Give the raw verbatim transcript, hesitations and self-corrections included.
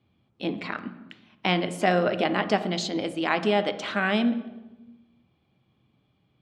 income. And so again, that definition is the idea that time